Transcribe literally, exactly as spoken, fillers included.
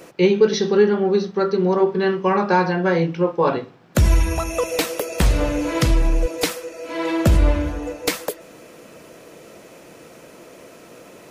एहीपरि super hero movies प्रति मोर opinion कोन ता जानबा इंट्रो परे।